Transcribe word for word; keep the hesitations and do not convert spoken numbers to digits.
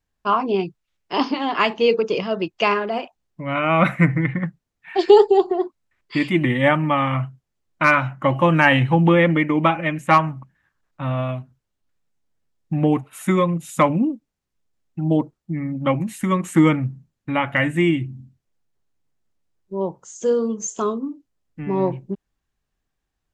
Có nha. i kiu của chị hơi bị cao đấy. Wow. Thế thì để em à, à có câu này hôm bữa em mới đố bạn em xong. Ờ, một xương sống, một ừ, đống xương sườn là cái gì? Một xương sống, Ừ, một